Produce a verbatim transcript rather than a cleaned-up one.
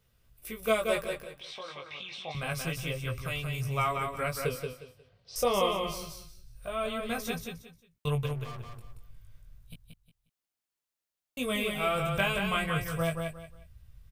If you've got like a, a sort of a peaceful message, yet you're playing these loud, aggressive songs, uh, your message is a little bit. Anyway, uh, the band Minor Threat